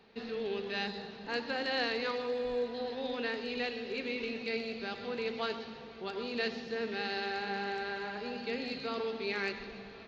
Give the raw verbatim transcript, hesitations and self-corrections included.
أفلا ينظرون إلى الإبل كيف خلقت وإلى السماء كيف رفعت